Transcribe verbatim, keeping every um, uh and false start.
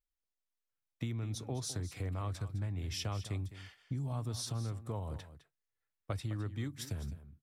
Demons also came out of many, shouting, "You are the Son of God." But he rebuked them